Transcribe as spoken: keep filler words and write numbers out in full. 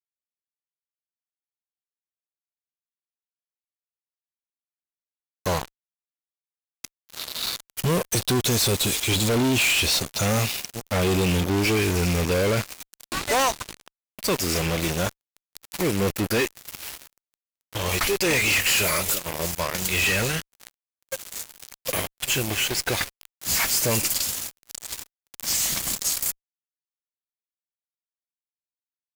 No i tutaj co, tu jakieś dwa liście są, tak? A jeden na górze, jeden na dole. O! Co to za malina? No tutaj. O, i tutaj jakiś krzak. O, bangie ziele. O, czemu wszystko stąd